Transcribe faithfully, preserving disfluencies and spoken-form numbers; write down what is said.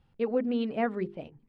It would mean everything.